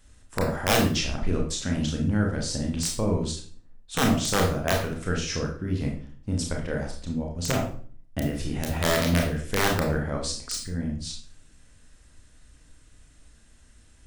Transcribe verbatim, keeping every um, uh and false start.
For a hardy chap, he looked strangely nervous and indisposed, so much so that after the first short greeting, the inspector asked him what was up, and if he had had another Fairbrother House experience.